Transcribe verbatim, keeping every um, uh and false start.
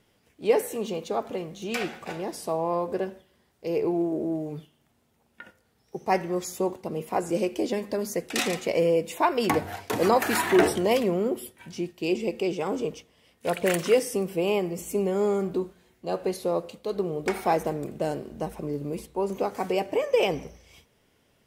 E assim, gente, eu aprendi com a minha sogra, é, o, o pai do meu sogro também fazia requeijão. Então, isso aqui, gente, é de família. Eu não fiz curso nenhum de queijo, requeijão, gente. Eu aprendi assim, vendo, ensinando, né? O pessoal que todo mundo faz da, da, da família do meu esposo, então eu acabei aprendendo.